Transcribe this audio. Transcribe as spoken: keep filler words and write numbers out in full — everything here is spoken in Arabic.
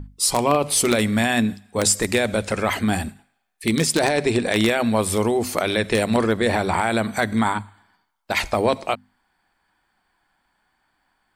صلاة سليمان واستجابة الرحمن. في مثل هذه الأيام والظروف التي يمر بها العالم أجمع تحت وطأة